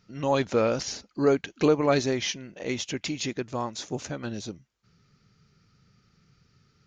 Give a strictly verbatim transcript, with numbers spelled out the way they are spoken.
Neuwirth wrote Globalization: A Strategic Advance for Feminism.